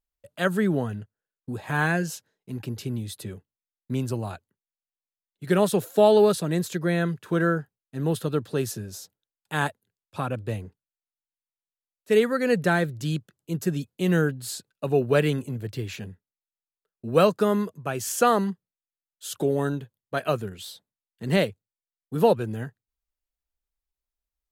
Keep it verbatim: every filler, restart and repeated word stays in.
to everyone who has and continues to. It means a lot. You can also follow us on Instagram, Twitter, and most other places at Pada Bing. Today we're going to dive deep into the innards of a wedding invitation. Welcome by some, scorned by others. And hey, we've all been there.